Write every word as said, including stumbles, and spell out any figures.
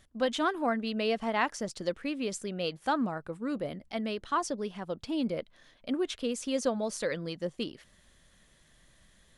But John Hornby may have had access to the previously made thumb mark of Reuben and may possibly have obtained it, in which case he is almost certainly the thief.